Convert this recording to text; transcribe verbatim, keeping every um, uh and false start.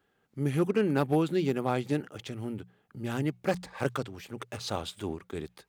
مےٚ ہیوٚک نہٕ نہٕ بوزنہٕ ینہٕ واجِنین أچھن ہُند میانہِ پریٚتھ حرکتٕ وُچھنُك احساس دوٗر كرِتھ ۔